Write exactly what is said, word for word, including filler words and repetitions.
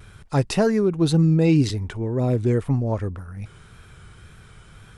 I tell you, it was amazing to arrive there from Waterbury.